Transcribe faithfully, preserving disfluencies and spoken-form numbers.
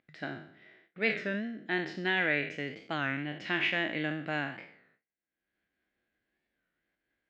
Written and narrated by Natasha Illenberg.